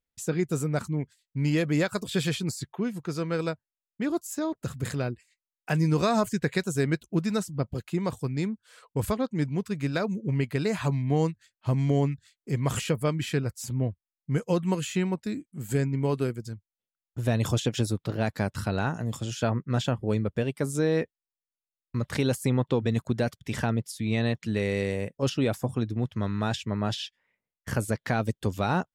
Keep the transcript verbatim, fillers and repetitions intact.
שרית, אז אנחנו נהיה ביחד, אני חושב שיש לנו סיכוי, והוא כזה אומר לה, מי רוצה אותך בכלל? אני נורא אהבתי את הקטע הזה, באמת אודינס בפרקים האחרונים, הוא הפך להיות מדמות רגילה, הוא מגלה המון המון מחשבה משל עצמו, מאוד מרשים אותי, ואני מאוד אוהב את זה. ואני חושב שזאת רק ההתחלה, אני חושב שמה שאנחנו רואים בפרק הזה, מתחיל לשים אותו בנקודת פתיחה מצוינת, או שהוא יהפוך לדמות ממש ממש חזקה וטובה,